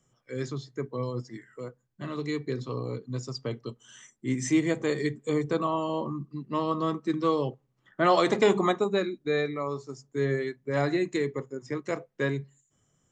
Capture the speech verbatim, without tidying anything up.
Eso sí te puedo decir. Bueno, lo que yo pienso en ese aspecto. Y sí, fíjate, ahorita no, no, no entiendo. Bueno, ahorita que me comentas de, de los, este, de alguien que pertenecía al cartel,